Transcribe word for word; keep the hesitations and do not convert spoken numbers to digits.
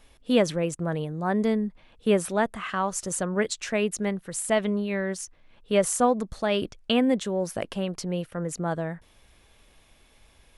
He has raised money in London. He has let the house to some rich tradesmen for seven years. He has sold the plate and the jewels that came to me from his mother.